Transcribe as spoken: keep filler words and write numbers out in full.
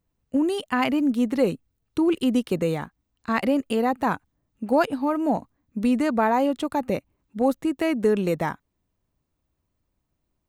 ᱩᱱᱤ ᱟᱡᱨᱮᱱ ᱜᱤᱫᱽᱨᱟᱹᱭ ᱛᱩᱞ ᱤᱫᱤ ᱠᱮᱫᱮᱭᱟ ᱾ ᱟᱡᱨᱮᱱ ᱮᱨᱟᱛᱟᱜ ᱜᱚᱡ ᱦᱚᱲᱢᱚ ᱵᱤᱫᱟᱹ ᱵᱟᱲᱟᱭ ᱚᱪᱚ ᱠᱟᱛᱮ ᱵᱚᱥᱛᱤ ᱛᱮᱭ ᱫᱟᱹᱲ ᱞᱮᱫᱟ ᱾